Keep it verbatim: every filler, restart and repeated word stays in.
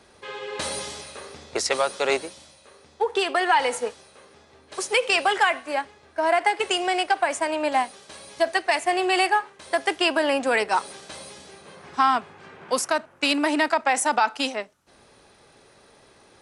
किससे बात कर रही थी? वो केबल वाले से। उसने केबल काट दिया, कह रहा था कि तीन महीने का पैसा नहीं मिला है, जब तक पैसा नहीं मिलेगा तब तक केबल नहीं जोड़ेगा। हाँ, उसका तीन महीना का पैसा बाकी है।